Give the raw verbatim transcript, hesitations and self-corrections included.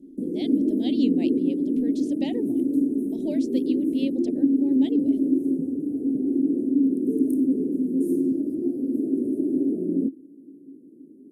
And then with the money you might be able to purchase a better one, a horse that you would be able to earn more money with.